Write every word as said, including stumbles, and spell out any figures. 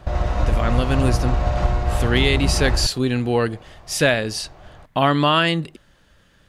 Divine Love and Wisdom, three eighty-six Swedenborg says, our mind